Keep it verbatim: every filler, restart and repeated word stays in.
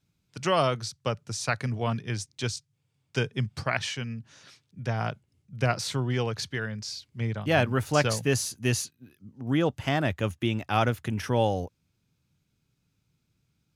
the drugs, but the second one is just the impression that that surreal experience made on yeah, him. Yeah, it reflects so. this this real panic of being out of control.